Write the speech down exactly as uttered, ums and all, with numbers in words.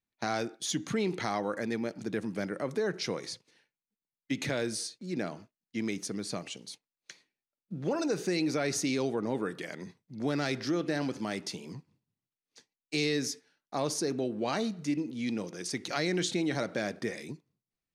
had supreme power and they went with a different vendor of their choice because, you know, you made some assumptions. One of the things I see over and over again when I drill down with my team is I'll say, well, why didn't you know this? I understand you had a bad day,